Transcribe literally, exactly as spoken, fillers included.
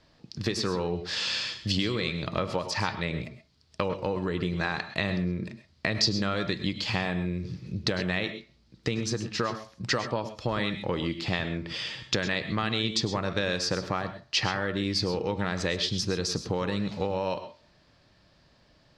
visceral viewing of what's happening or, or reading that, and and to know that you can donate things at a drop drop off point, or you can donate money to one of the certified charities or organizations that are supporting, or